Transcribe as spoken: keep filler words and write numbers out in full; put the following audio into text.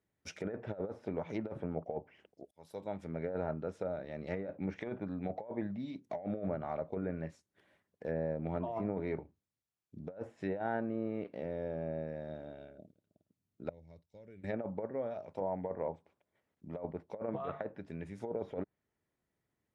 مشكلتها بس الوحيدة في المقابل، وخاصة في مجال الهندسة. يعني هي مشكلة المقابل دي عموما على كل الناس، آه، مهندسين اه. وغيره. بس يعني آه، لو هتقارن هنا بره، لا طبعا بره افضل. لو بتقارن ما بحته ان في فرص ولا